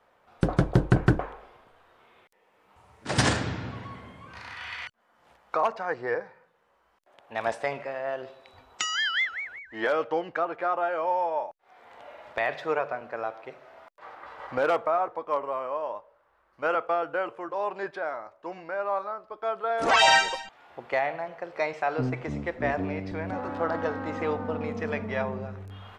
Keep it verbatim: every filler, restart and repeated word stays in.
क्या चाहिए? नमस्ते अंकल। ये तुम कर क्या रहे हो? पैर छू रहा था अंकल आपके। मेरा पैर पकड़ रहे हो? मेरा पैर डेढ़ फुट और नीचे है, तुम मेरा लैंड पकड़ रहे हो। वो क्या है ना अंकल, कई सालों से किसी के पैर नहीं छुए ना, तो थोड़ा गलती से ऊपर नीचे लग गया होगा।